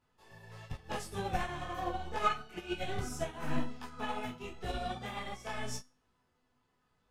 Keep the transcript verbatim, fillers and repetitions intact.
Pastoral da Criança, para que todas as